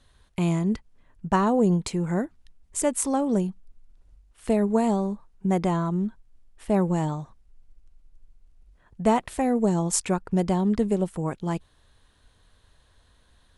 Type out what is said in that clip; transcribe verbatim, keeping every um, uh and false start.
and, bowing to her, said slowly, "Farewell, Madame, farewell." That farewell struck Madame de Villefort like